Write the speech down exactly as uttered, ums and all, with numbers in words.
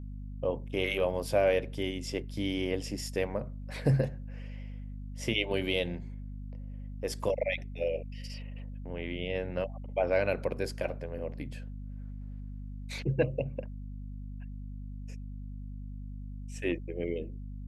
Ok, vamos a ver qué dice aquí el sistema. Sí, muy bien. Es correcto. Muy bien, ¿no? Vas a ganar por descarte, mejor dicho. Sí, sí, muy bien.